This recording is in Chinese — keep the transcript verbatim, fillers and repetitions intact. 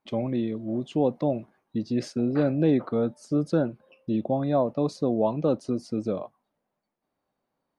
总理吴作栋以及时任内阁资政李光耀都是王的支持者。